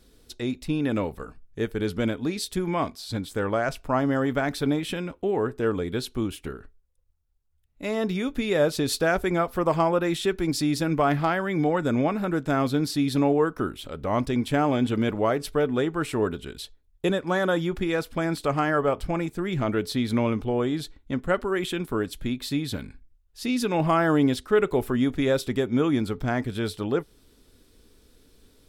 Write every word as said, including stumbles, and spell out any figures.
eighteen and over, if it has been at least two months since their last primary vaccination or their latest booster. And U P S is staffing up for the holiday shipping season by hiring more than one hundred thousand seasonal workers, a daunting challenge amid widespread labor shortages. In Atlanta, U P S plans to hire about twenty-three hundred seasonal employees in preparation for its peak season. Seasonal hiring is critical for U P S to get millions of packages delivered.